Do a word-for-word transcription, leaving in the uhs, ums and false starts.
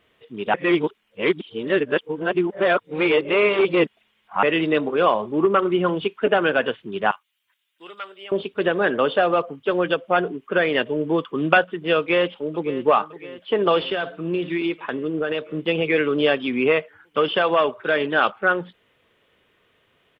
미라벨이 엘비씨는 고가리우페어 구매에 베를린에 모여 노르망디 형식 회담을 가졌습니다. 노르망디 형식 회담은 러시아와 국경을 접한 우크라이나 동부 돈바스 지역의 정부군과 친러시아 분리주의 반군 간의 분쟁 해결을 논의하기 위해 러시아와 우크라이나, 프랑스,